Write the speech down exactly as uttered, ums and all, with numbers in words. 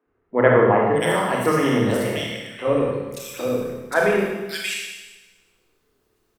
whatever life is now, I don't even know. Totally, totally. I mean,